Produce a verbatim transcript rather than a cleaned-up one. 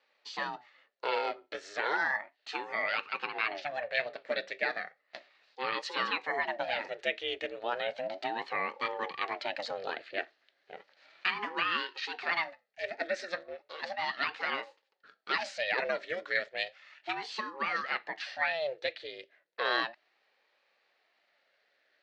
so uh, bizarre to her. I, I can imagine she wouldn't be able to put it together. You know, it's easier for her to believe that Dickie didn't want anything to do with her than would ever take his own life. Yeah. yeah. And in a way, she kind of, and this is a, I kind of, I see, I don't know if you agree with me, he was so well at portraying Dickie, um,